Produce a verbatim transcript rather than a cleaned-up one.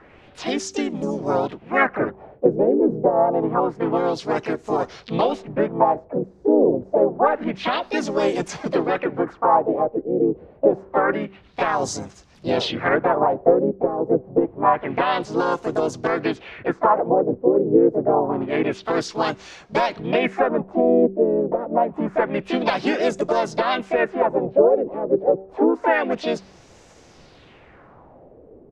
Tasty New World Record. His name is Don, and he holds the world's record for most Big Macs consumed. Say what? He chopped his way into the record books Friday after eating his thirty thousandth. Yes, you heard that right, thirty thousandth Big Mac. And Don's love for those burgers, it started more than forty years ago when he ate his first one back May seventeenth in about nineteen seventy-two. Now here is the buzz. Don says he has enjoyed an average of two sandwiches